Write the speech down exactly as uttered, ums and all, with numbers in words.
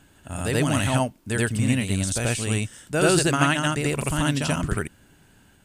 Uh, they they want to help their community, and especially those that might not be able to find a job pretty